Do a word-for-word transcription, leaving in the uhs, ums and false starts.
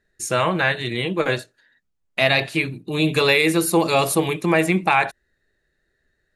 São, né, de línguas, era que o inglês eu sou, eu sou muito mais empático.